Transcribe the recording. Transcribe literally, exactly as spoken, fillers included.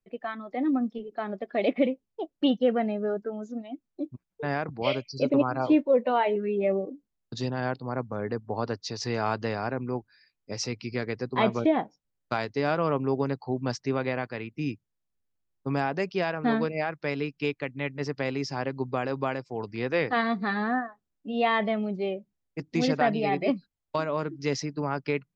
के कान होते हैं ना, मंकी के कान होते हैं खड़े खड़े पीके बने हुए हो तुम उसमें। ना यार बहुत अच्छे से इतनी तुम्हारा, अच्छी फोटो आई हुई है वो। मुझे ना यार तुम्हारा बर्थडे बहुत अच्छे से याद है यार। हम लोग ऐसे कि क्या कहते हैं, तुम्हारे बर्थडे अच्छा। आए थे यार, और हम लोगों ने खूब मस्ती वगैरह करी थी। तुम्हें याद है कि यार हम लोगों हाँ ने यार पहले ही केक कटने अटने से पहले ही सारे गुब्बारे उब्बारे फोड़ दिए थे। हाँ हाँ, याद है मुझे। इतनी मुझे सब शैतानी करी याद थी। है। और और जैसे ही तू वहाँ केक